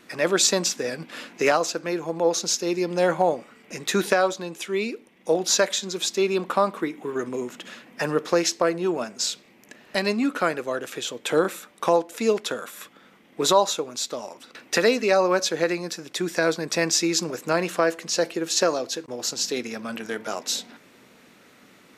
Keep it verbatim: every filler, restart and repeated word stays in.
And ever since then, the Owls have made Holmolsen Stadium their home. In two thousand three, old sections of stadium concrete were removed and replaced by new ones. And a new kind of artificial turf, called field turf, was also installed. Today, the Alouettes are heading into the two thousand ten season with ninety-five consecutive sellouts at Molson Stadium under their belts.